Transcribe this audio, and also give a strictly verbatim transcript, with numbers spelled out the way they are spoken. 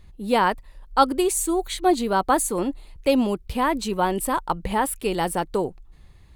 यात अगदी सूक्ष्म जीवापासून ते मोठ्या जीवांचा अभ्यास केला जातो.